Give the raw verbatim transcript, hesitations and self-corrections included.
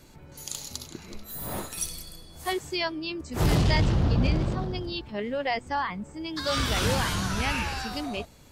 설수영님 주술사 조끼는 성능이 별로라서 안 쓰는 건가요? 아니면 지금 매